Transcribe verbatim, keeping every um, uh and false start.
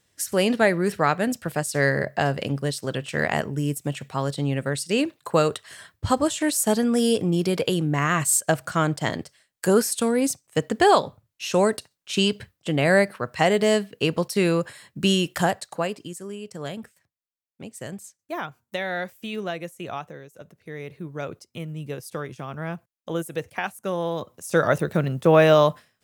Explained by Ruth Robbins, professor of English literature at Leeds Metropolitan University, quote, publishers suddenly needed a mass of content. Ghost stories fit the bill. Short, cheap, generic, repetitive, able to be cut quite easily to length. Makes sense. Yeah. There are a few legacy authors of the period who wrote in the ghost story genre. Elizabeth Gaskell, Sir Arthur Conan Doyle,